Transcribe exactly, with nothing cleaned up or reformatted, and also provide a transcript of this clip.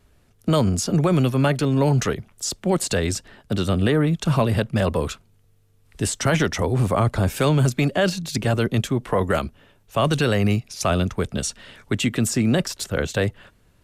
Nuns and women of a Magdalen laundry, sports days and a Dún Laoghaire to Holyhead mailboat. This treasure trove of archive film has been edited together into a programme, Father Delaney, Silent Witness, which you can see next Thursday